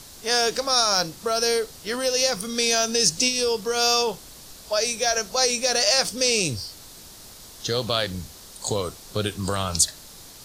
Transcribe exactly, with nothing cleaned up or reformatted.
Yeah, come on, brother. You're really effing me on this deal, bro. Why you gotta, why you gotta F me? Joe Biden, quote, put it in bronze.